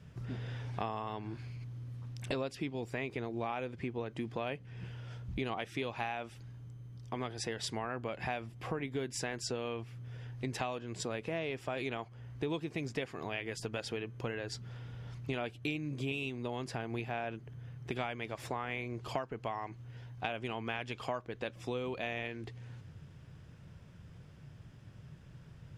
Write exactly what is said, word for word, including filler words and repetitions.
Um, it lets people think, and a lot of the people that do play, you know, I feel have, I'm not going to say are smarter, but have pretty good sense of intelligence. So like, hey, if I, you know, they look at things differently, I guess the best way to put it is, you know, like in-game, the one time we had the guy make a flying carpet bomb out of, you know, a magic carpet that flew, and